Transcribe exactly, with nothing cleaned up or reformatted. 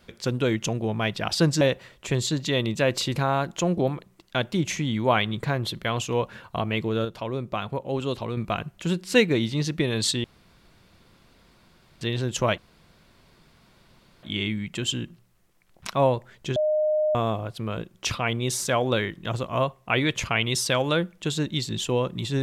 针对于中国卖家，甚至在全世界你在其他中国呃、地区以外，你看比方说、呃、美国的讨论版或欧洲的讨论版，就是这个已经是变成是这件事出来揶揄，就是哦就是呃什么 Chinese seller， 然后说哦 Are you a Chinese seller， 就是意思说你是